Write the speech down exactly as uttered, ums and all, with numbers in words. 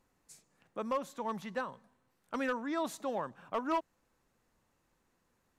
But most storms you don't. I mean, a real storm, a real